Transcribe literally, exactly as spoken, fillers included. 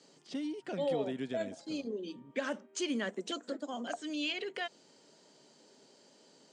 ちゃいい環境でいるじゃないですか。チームにがっちりなって、ちょっとトーマス見えるか